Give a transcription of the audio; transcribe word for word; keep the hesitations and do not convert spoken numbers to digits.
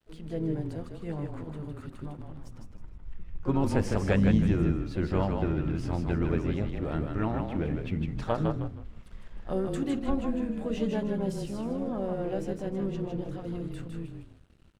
L'équipe d'animateurs qui est en cours de recrutement pour l'instant. Comment ça s'organise, euh, ce genre de, de centre de loisirs? Tu as un plan, tu as tu, tu trames euh, Tout dépend du projet d'animation. Euh, là, cette année, j'aimerais bien travailler autour du